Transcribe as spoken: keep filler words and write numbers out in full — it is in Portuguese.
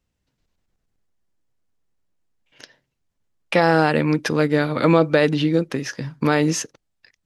Cara, é muito legal. É uma bad gigantesca. Mas